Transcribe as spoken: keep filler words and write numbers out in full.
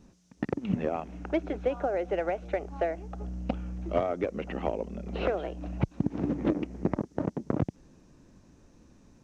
Yeah. Mister Ziegler is at a restaurant, sir. Uh, get Mister Holloman then. Surely.